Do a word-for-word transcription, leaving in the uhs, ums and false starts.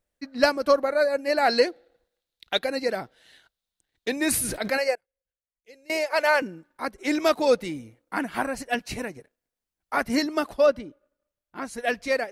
lama torbarra dhannee ilaalle akkana jedha. Innis akkana jedha. Inni anaan ati ilma kooti an har'a si dhalcheera jedha. Ati ilma kooti an si dhalcheera.